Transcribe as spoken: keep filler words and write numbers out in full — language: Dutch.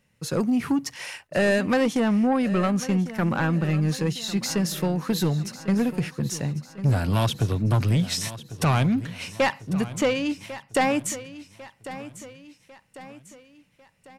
Dat is ook niet goed. Uh, maar dat je daar een mooie balans in kan aanbrengen, zodat je succesvol, gezond en gelukkig kunt zijn. Nou, last but not least, time. Ja, de T, tijd.